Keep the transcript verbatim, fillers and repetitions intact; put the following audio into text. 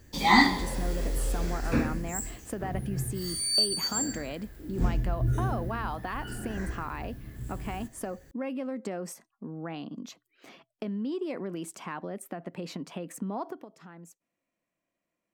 Yeah. Just know that it's somewhere around there, so that if you see eight hundred, you might go, oh, wow, that seems high. Okay, so regular dose range. Immediate release tablets that the patient takes multiple times